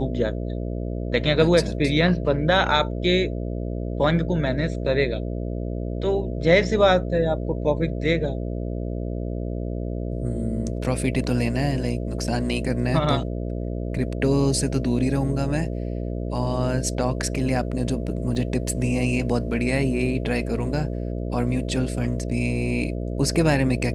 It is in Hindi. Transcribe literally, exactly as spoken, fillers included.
डूब जाते हैं। लेकिन अगर वो अच्छा एक्सपीरियंस बंदा आपके फंड को मैनेज करेगा तो जाहिर सी बात है आपको प्रॉफिट देगा। प्रॉफिट ही तो लेना है, लाइक नुकसान नहीं करना है। हाँ तो क्रिप्टो से तो दूर ही रहूँगा मैं, और स्टॉक्स के लिए आपने जो मुझे टिप्स दिए हैं ये बहुत बढ़िया है, ये ही ट्राई करूँगा। और म्यूचुअल फंड्स भी, उसके बारे में क्या